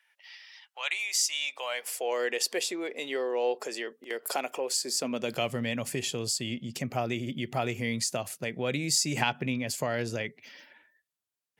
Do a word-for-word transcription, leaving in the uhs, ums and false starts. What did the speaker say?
What do you see going forward, especially in your role, because you're you're kind of close to some of the government officials, so you, you can probably you're probably hearing stuff like, what do you see happening as far as like